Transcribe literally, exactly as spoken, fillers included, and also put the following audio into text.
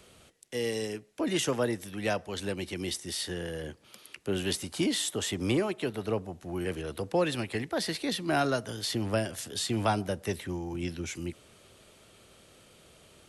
Ε, πολύ σοβαρή τη δουλειά, όπως λέμε και εμείς, της ε, πυροσβεστικής, στο σημείο και τον τρόπο που έβγαλε το πόρισμα κλπ. Σε σχέση με άλλα συμβάντα τέτοιου είδους.